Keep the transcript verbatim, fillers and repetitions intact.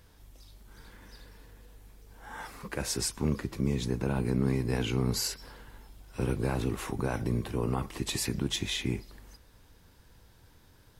Ca să spun cât mi-ești de dragă, nu e de ajuns răgazul fugar dintre o noapte ce se duce și